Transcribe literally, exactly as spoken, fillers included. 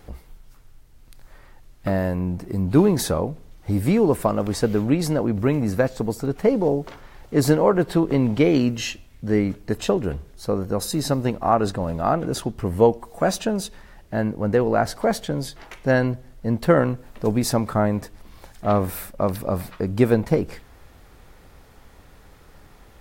And in doing so, Hiviu lefanav, we said the reason that we bring these vegetables to the table is in order to engage the, the children, so that they'll see something odd is going on. This will provoke questions, and when they will ask questions, then in turn there'll be some kind of, of, of a give and take.